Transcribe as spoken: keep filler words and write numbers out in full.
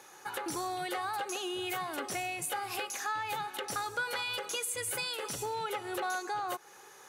बोला मेरा पैसा है खाया, अब मैं किससे फूल मांगा।